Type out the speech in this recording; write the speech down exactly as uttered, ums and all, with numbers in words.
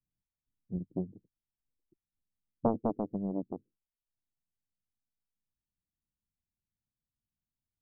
Entiendo. Perfecto, señorita.